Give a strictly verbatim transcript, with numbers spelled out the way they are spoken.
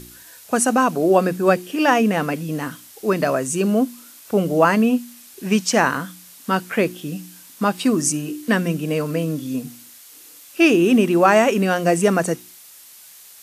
kwa sababu wamepewa kila aina ya majina: uenda wazimu, punguani, vichaa, makreki, mafyuzi na mengineyo mengi. Hii ni riwaya inayoangazia matatizo